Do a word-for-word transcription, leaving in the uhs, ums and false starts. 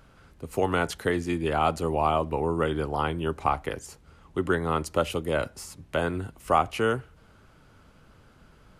The format's crazy, the odds are wild, but we're ready to line your pockets. We bring on special guests Ben Frotcher,